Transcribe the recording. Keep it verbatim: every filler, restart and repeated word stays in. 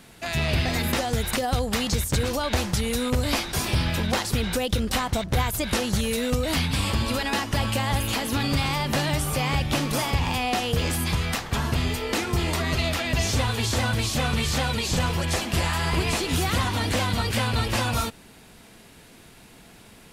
Let's go, let's go, we just do what we do. Watch me break and pop, I'll blast it for you. You wanna rock like us, cause we're never second place. Show me, show me, show me, show me, show what you got. What you got? Come on, come on, come on, come on.